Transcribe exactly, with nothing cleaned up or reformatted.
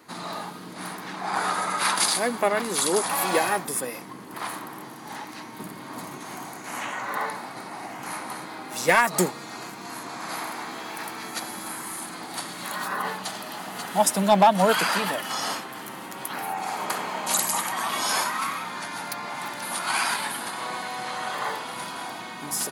Ai, me paralisou, que viado, velho. Viado! Nossa, tem um gambá morto aqui, velho. Nossa.